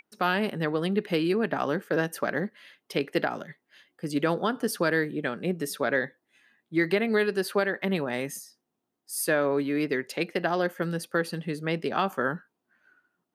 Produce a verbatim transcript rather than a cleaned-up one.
by and they're willing to pay you a dollar for that sweater, take the dollar. Because you don't want the sweater, you don't need the sweater. You're getting rid of the sweater anyways. So you either take the dollar from this person who's made the offer,